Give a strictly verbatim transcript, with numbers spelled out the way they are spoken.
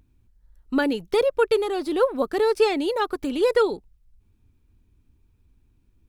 మనిద్దరి పుట్టినరోజులు ఒక రోజే అని నాకు తెలియదు!